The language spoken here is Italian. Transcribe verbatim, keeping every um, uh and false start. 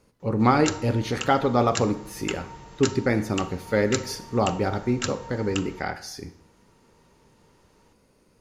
Ormai è ricercato dalla polizia. Tutti pensano che Felix lo abbia rapito per vendicarsi.